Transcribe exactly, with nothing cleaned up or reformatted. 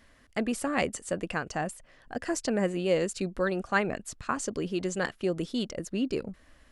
"And besides," said the Countess, "accustomed as he is to burning climates, possibly he does not feel the heat as we do."